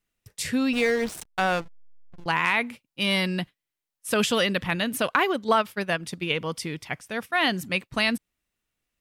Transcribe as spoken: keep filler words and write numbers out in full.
two years of lag in social independence. So I would love for them to be able to text their friends, make plans